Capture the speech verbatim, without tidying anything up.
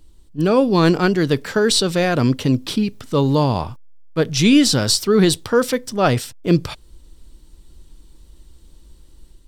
No one under the curse of Adam can keep the law, but Jesus, through his perfect life, imp-